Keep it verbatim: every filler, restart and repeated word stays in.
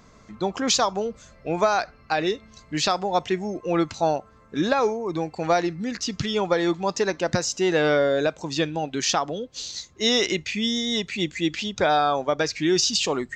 Donc le charbon, on va aller. Le charbon, rappelez-vous, on le prend là-haut. Donc on va aller multiplier, on va aller augmenter la capacité, l'approvisionnement de charbon. Et, et puis, et puis, et puis, et puis, bah, on va basculer aussi sur le